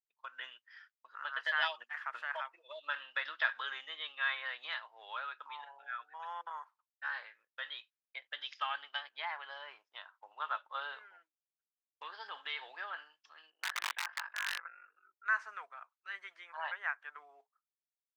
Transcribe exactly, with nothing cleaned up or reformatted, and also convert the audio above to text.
อีกคนหนึ่งมันก็จะเล่าถึงบอกที่ว่ามันไปรู้จักเบอร์ลินได้ยังไงอะไรเงี้ยโอ้โหมันก็มีเรื่องราวใช่เป็นอีกเป็นอีกตอนนึงตั้งแยกไปเลยเนี่ยผมก็แบบเออผมก็สนุกดีผมคิดว่ามันน่าจะมีน่าสนใจมันน่าสนุกอ่ะจริงๆผมก็อยากจะดู